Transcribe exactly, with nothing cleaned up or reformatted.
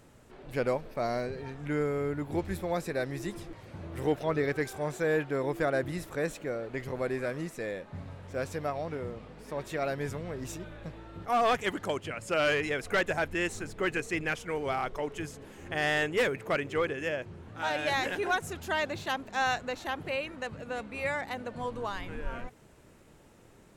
J'adore. Enfin, le, le gros plus pour moi, c'est la musique. Je reprends des réflexes français, de refaire la bise presque. Dès que je revois des amis, c'est, c'est assez marrant de sortir à la maison ici. Oh, I like every culture. So yeah, it's great to have this. It's great to see national uh, cultures, and yeah, we quite enjoyed it. Yeah. Uh, uh, yeah, he wants to try the champ- uh, the champagne, the the beer, and the mulled wine. Yeah.